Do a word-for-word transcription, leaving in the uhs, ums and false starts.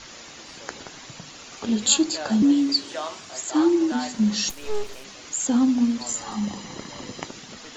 включить комедию самую смешную самую самую